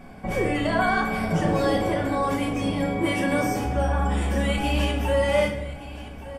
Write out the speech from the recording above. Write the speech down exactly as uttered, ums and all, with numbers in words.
Là, j'aimerais tellement lui dire, mais je n'ose pas.